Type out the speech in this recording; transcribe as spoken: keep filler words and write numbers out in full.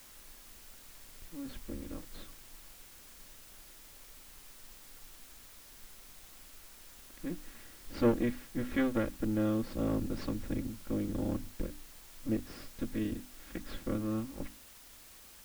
Let's bring it up. Okay. So if you feel that the nails, um, there's something going on that needs to be fixed further, of